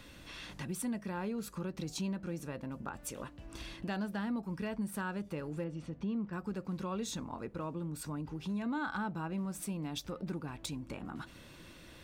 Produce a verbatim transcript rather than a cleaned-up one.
da bi se na kraju skoro trećina proizvedenog bacila. Danas dajemo konkretne savete u vezi sa tim kako da kontrolišemo ovaj problem u svojim kuhinjama, a bavimo se i nešto drugačijim temama.